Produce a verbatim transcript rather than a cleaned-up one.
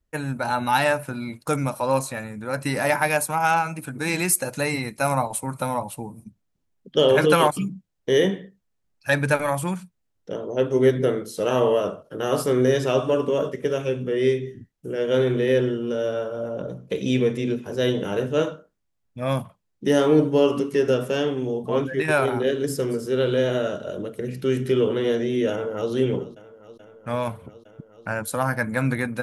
اللي بقى معايا في القمة خلاص، يعني دلوقتي أي حاجة اسمعها عندي في البلاي ليست هتلاقي تامر عاشور تامر عاشور. لا تحب تامر عاشور؟ مثلا ايه. تحب تامر عاشور؟ طب بحبه جدا الصراحة. هو أنا أصلا ليا ساعات برضه وقت كده أحب إيه الأغاني اللي هي الكئيبة دي الحزين عارفها. اه. دي هموت برضه كده فاهم. هو وكمان ده في أغنية اللي هي ليها. لسه منزلة اللي هي ما كرهتوش دي الأغنية دي يعني عظيمة. اه. أنا بصراحة كانت جامدة جدا